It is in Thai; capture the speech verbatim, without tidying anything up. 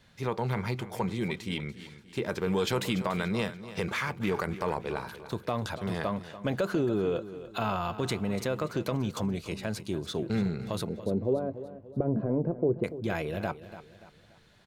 ที่เราต้องทำให้ทุกคนที่อยู่ในทีมที่อาจจะเป็น virtual team ตอนนั้นเนี่ยเห็นภาพเดียวกันตลอดเวลาถูกต้องครับถูกต้องมันก็คืออ่า project manager ก็คือต้องมี communication skill สูงพอสมควรเพราะว่าบางครั้งถ้าโปรเจกต์ใหญ่ระดับ